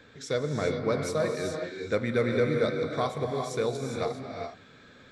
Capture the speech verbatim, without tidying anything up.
Seven. My website is w w w dot the profitable salesman dot com.